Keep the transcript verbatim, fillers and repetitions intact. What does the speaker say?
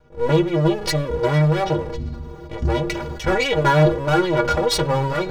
maybe linked to nine eleven. You think? Turkey and Mali and Kosovo, right?